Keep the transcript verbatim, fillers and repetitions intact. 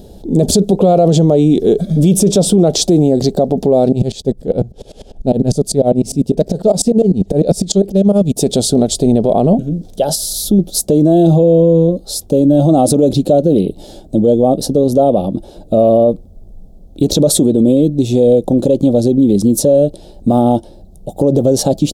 nepředpokládám, že mají více času na čtení, jak říká populární hashtag na jedné sociální síti, tak, tak to asi není. Tady asi člověk nemá více času na čtení, nebo ano? Já jsem stejného, stejného názoru, jak říkáte vy, nebo jak vám se toho zdávám. Je třeba si uvědomit, že konkrétně vazební věznice má okolo devadesát čtyři